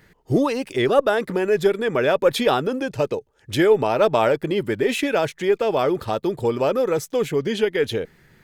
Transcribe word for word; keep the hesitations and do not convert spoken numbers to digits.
હું એક એવા બેંક મેનેજરને મળ્યા પછી આનંદિત હતો, જેઓ મારા બાળકની વિદેશી રાષ્ટ્રીયતાવાળું ખાતું ખોલવાનો રસ્તો શોધી શકે છે.